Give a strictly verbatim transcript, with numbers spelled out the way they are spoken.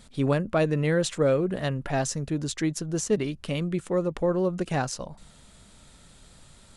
He went by the nearest road, and passing through the streets of the city, came before the portal of the castle.